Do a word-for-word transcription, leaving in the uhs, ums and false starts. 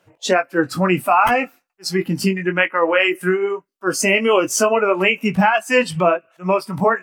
chapter twenty-five. As we continue to make our way through First Samuel, it's somewhat of a lengthy passage, but the most important